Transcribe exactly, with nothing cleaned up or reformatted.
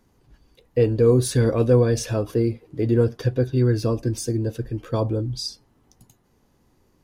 In those who are otherwise healthy, they do not typically result in significant problems.